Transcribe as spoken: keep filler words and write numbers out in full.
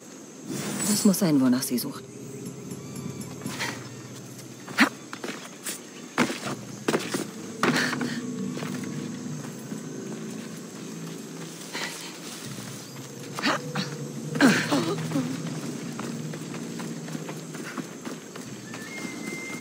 Das muss sein, wonach sie sucht.